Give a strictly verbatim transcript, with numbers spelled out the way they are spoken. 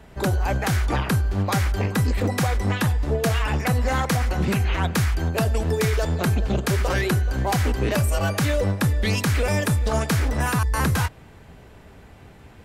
Kung anak ka, magpili kang banat mo, alam nga mong pinag nanumoy lang ang tutoy. Masarap yun, because don't